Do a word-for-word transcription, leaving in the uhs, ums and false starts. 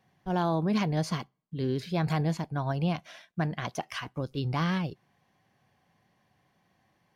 พอเราไม่ทานเนื้อสัตว์หรือพยายามทานเนื้อสัตว์น้อยเนี่ยมันอาจจะขาดโปรตีนได้